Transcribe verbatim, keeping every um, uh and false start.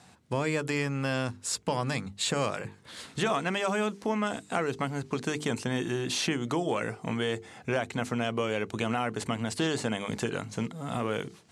Vad är din eh, spaning? Kör! Ja, nej men jag har ju hållit på med arbetsmarknadspolitik egentligen i, i tjugo år. Om vi räknar från när jag började på gamla arbetsmarknadsstyrelsen en gång i tiden. Sen har jag